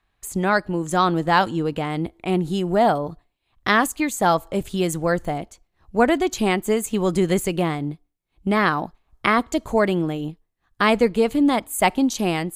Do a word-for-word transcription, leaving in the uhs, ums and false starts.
Snark moves on without you again, and he will. Ask yourself if he is worth it. What are the chances he will do this again? Now, act accordingly. Either give him that second chance